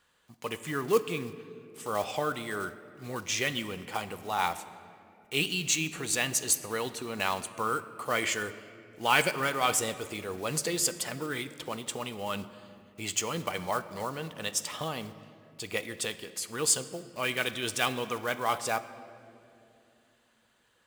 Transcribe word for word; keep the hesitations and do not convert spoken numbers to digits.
But if you're looking for a heartier, more genuine kind of laugh, A E G Presents is thrilled to announce Bert Kreischer live at Red Rocks Amphitheater Wednesday, September eighth, twenty twenty-one. He's joined by Mark Normand, and it's time to get your tickets. Real simple. All you got to do is download the Red Rocks app